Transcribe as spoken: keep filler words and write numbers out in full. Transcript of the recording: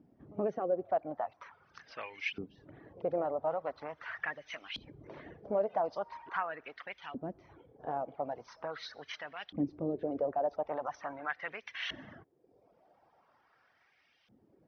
მოგესალმებით ბატონო დავით. საუბრობთ. დიდი მადლობა რომ გაჭირეთ გადაცემაში. მოდით დავიწყოთ მთავარი კითხვით ალბათ, რომელიც ბევრს უჩნდება თქვენს ბოლო დროინდელ გადაწყვეტილებასთან მიმართებით.